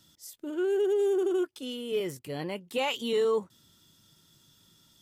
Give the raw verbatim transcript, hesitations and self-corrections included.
Spooky is gonna get you.